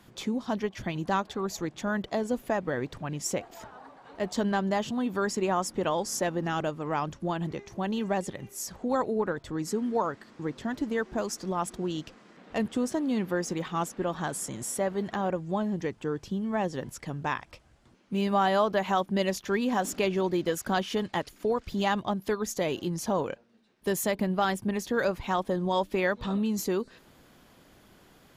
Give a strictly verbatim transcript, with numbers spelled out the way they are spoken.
two hundred trainee doctors returned as of February twenty-sixth. At Cheonnam National University Hospital, seven out of around one hundred twenty residents who were ordered to resume work returned to their post last week, and Chosun University Hospital has seen seven out of one hundred thirteen residents come back. Meanwhile, the Health Ministry has scheduled a discussion at four p m on Thursday in Seoul. The second Vice Minister of Health and Welfare, Bang Min-soo,